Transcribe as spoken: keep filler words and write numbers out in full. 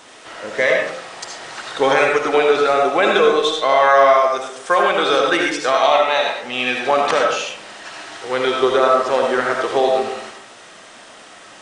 Okay? Go ahead and put the windows down. The windows are, uh, the front windows at least, are automatic, meaning it's one touch. The windows go down, I'm telling you, you don't have to hold them.